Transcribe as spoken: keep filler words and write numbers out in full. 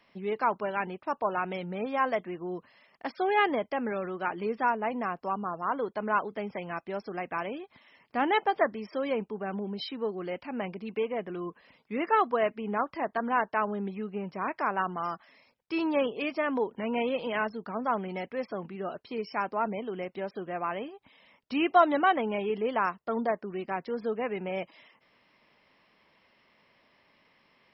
ရွေးကောက်ပွဲကနေထွက်ပေါ်လာမယ့်မဲရလဒ်တွေကိုအစိုးရနဲ့တပ်မတော်တို့ကလေးစားလိုက်နာသွားမှာပါလို့သမ္မတဦးသိန်းစိန်ကပြောဆိုလိုက်ပါတယ်။ဒါနဲ့ပတ်သက်ပြီးစိုးရိမ်ပူပန်မှုမရှိဖို့ကိုလည်းထပ်မံကတိပေးခဲ့သလိုရွေးကောက်ပွဲပြီးနောက်ထပ်သမ္မတတာဝန်မယူခင်ကြားကာလမှာတည်ငြိမ်အေးချမ်းဖို့နိုင်ငံရေးအင်အားစုခေါင်းဆောင်တွေနဲ့တွေ့ဆုံပြီးတော့အဖြေရှာသွားမယ်လို့လည်းပြောဆိုခဲ့ပါတယ်။ဒီအပေါ်မြန်မာနိုင်ငံရေးလေ့လာသုံးသပ်သူတွေကကြိုဆိုခဲ့ပေမဲ့